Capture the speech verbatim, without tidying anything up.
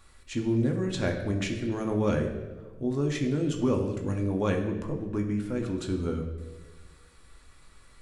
She will never attack when she can run away, although she knows well that running away would probably be fatal to her.